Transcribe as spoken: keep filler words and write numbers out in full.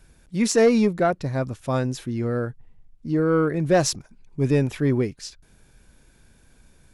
You say you've got to have the funds for your, your investment within three weeks.